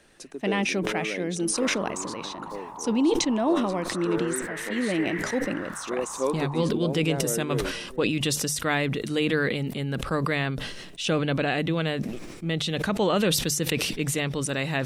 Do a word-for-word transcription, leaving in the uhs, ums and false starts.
financial pressures, and social isolation. So we need to know how our communities are feeling and coping with stress. Yeah, we'll we'll dig into some of what you just described later in, in the program, Shobhana, but I do want to mention a couple other specific examples that I have